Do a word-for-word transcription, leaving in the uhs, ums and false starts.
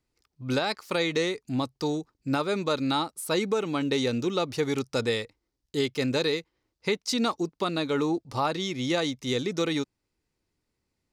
Black Friday ಮತ್ತು ನವೆಂಬರ್ನ cyber ಮಂಡೆಯಂದು ಲಭ್ಯವಿರುತ್ತದೆ, ಏಕೆಂದರೆ ಹೆಚ್ಚಿನ ಉತ್ಪನ್ನಗಳು ಭಾರೀ ರಿಯಾಯಿತಿಯಲ್ಲಿ ದೊರೆಯುತ್ತವೆ.